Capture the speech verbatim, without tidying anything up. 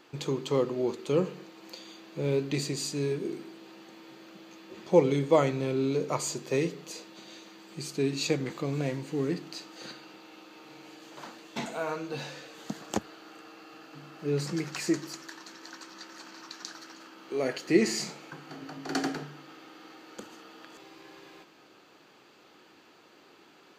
two-third water. Uh, this is uh, polyvinyl acetate is the chemical name for it. And just mix it like this.